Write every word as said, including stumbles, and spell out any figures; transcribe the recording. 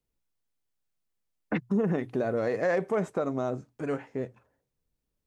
Claro, ahí, ahí puede estar más, pero es que